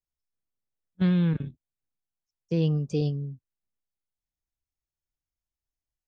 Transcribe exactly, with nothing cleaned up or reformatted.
อืมจริงจริง